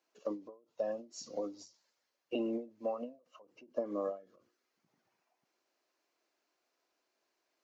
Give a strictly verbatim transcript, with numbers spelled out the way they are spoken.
from both ends was in mid-morning for tea-time arrival.